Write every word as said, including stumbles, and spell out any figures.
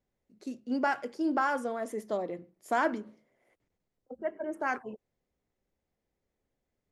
que, emba que embasam essa história, sabe? Você prestar atenção.